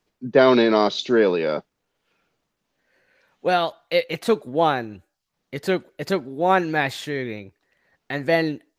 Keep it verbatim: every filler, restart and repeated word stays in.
down in Australia. Well, it, it took one. It took it took one mass shooting, and then